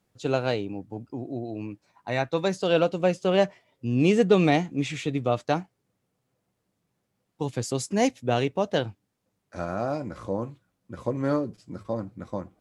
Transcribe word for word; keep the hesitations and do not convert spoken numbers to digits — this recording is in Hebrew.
של הרעים, הוא, הוא, הוא, הוא היה טוב בהיסטוריה, לא טוב בהיסטוריה. מי זה דומה? מישהו שדיבבת? פרופסור סנייפ בהארי פוטר. אה, נכון, נכון מאוד, נכון, נכון.